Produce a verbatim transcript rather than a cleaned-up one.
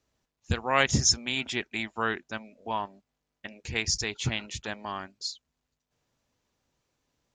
The writers immediately wrote them one, in case they changed their minds.